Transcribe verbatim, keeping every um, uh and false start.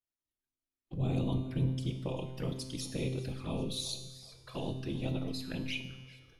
While on Prinkipo, Trotsky stayed at a house called the Yanaros Mansion.